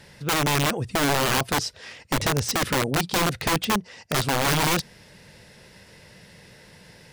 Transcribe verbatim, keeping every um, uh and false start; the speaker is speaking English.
I met with you in our office in Tennessee for a weekend of coaching as we run this.